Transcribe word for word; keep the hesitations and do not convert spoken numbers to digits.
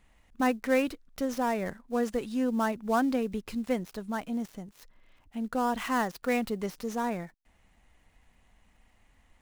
My great desire was that you might one day be convinced of my innocence, and God has granted this desire.